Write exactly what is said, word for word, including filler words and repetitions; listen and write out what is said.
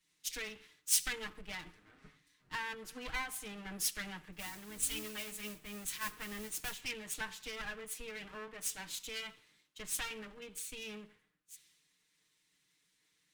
spring up again. And we are seeing them spring up again. We're seeing amazing things happen, and especially in this last year, I was here in August last year, just saying that we'd seen